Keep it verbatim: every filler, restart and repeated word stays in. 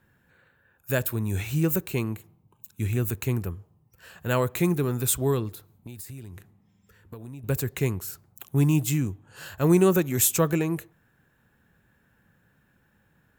that when you heal the king, you heal the kingdom. And our kingdom in this world needs healing. But we need better kings. We need you. And we know that you're struggling